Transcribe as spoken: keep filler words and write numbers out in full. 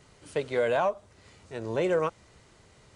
figure it out, and later on